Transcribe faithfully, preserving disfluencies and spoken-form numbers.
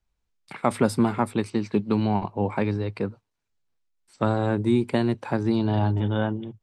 حفلة اسمها حفلة ليلة الدموع أو حاجة زي كده. فدي كانت حزينة يعني غني.